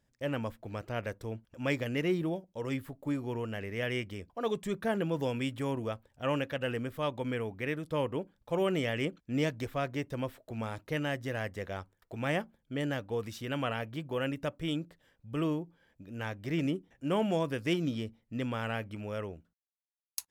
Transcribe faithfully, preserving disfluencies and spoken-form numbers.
ena mabuku matandatu maiganĩrĩirwo oro ibuku igũrũ na rĩrĩa rĩngĩ. Ona gũtuĩka nĩ mũthomi njorua, aroneka ndarĩ mĩbango mĩrũngĩrĩru tondũ korwo nĩ arĩ nĩ angĩbangĩte mabuku make na njĩra njega. Kumaya mena ngothi ciĩna marangi ngũrani ta pink, blue na green, no mothe thĩiniĩ nĩ marangi mwerũ.